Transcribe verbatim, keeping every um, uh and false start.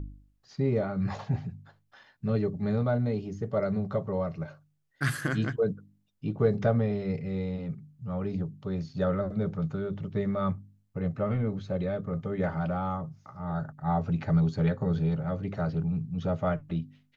Sí, ah, no, no, yo menos mal me dijiste para nunca probarla. Y, cuen- y cuéntame, eh, Mauricio, pues ya hablando de pronto de otro tema, por ejemplo, a mí me gustaría de pronto viajar a, a- a África, me gustaría conocer África, hacer un, un safari.